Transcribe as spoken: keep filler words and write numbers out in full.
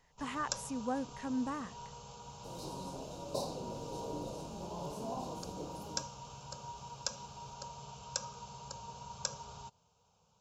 Perhaps you won't come back.